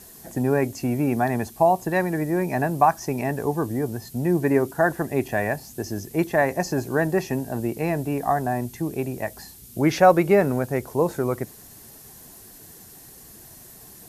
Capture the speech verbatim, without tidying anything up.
It's a Newegg T V. My name is Paul. Today I'm going to be doing an unboxing and overview of this new video card from H I S. This is H I S's rendition of the A M D R nine two eighty X. We shall begin with a closer look at